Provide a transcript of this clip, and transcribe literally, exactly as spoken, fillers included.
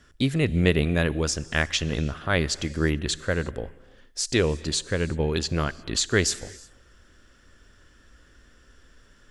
Even admitting that it was an action in the highest degree discreditable, still discreditable is not disgraceful.